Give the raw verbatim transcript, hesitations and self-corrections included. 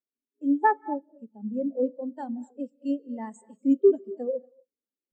El dato que también hoy contamos es que las escrituras que